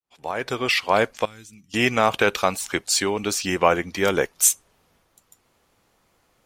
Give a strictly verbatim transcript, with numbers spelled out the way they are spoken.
Weitere Schreibweisen je nach der Transkription des jeweiligen Dialekts.